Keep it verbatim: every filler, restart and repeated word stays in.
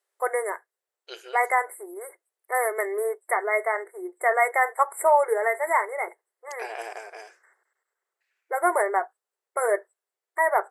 คนหนึ่งอะรายการผีเออมันมีจัดรายการผีจัดรายการทอล์กโชว์หรืออะไรสักอย่างนี่แหละอืมแล้วก็เหมือนแบบเปิดให้แบบ